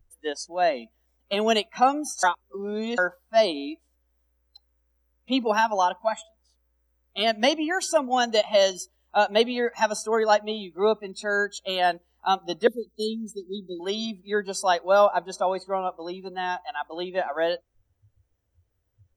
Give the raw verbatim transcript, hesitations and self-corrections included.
this way. And when it comes to our faith, people have a lot of questions. And maybe you're someone that has, uh, maybe you have a story like me, you grew up in church, and um, the different things that we believe, you're just like, well, I've just always grown up believing that, and I believe it, I read it.